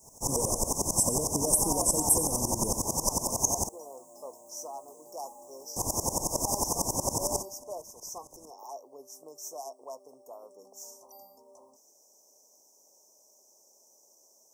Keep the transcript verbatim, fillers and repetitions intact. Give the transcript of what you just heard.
I'll let the rest of the plates in and leave it. Simon, we got this. It has something very special, something which makes that weapon garbage.